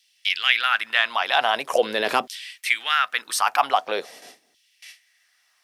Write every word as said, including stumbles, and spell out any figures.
ไล่ล่าดินแดนใหม่และอาณานิคมเนี่ยนะครับถือว่าเป็นอุตสาหกรรมหลักเลย